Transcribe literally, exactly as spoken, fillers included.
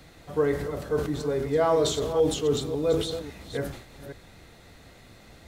outbreak of herpes labialis or cold sores of the lips. If